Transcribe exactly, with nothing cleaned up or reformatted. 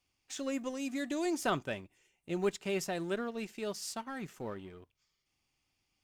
actually believe you're doing something, in which case I literally feel sorry for you.